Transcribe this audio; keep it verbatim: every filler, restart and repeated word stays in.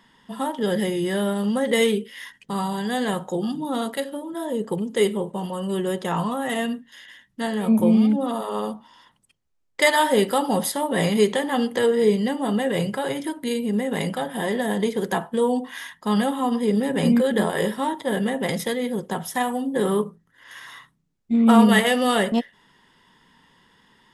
hết rồi thì ờ, mới đi. Ờ, nên là cũng ờ, cái hướng đó thì cũng tùy thuộc vào mọi người lựa chọn đó em, nên là Ừ, ừ. cũng ờ, cái đó thì có một số bạn thì tới năm tư thì nếu mà mấy bạn có ý thức riêng thì mấy bạn có thể là đi thực tập luôn, còn nếu không thì mấy bạn cứ Ừ, đợi hết rồi mấy bạn sẽ đi thực tập sau cũng được. ừ. Ờ mà em ơi, Nghe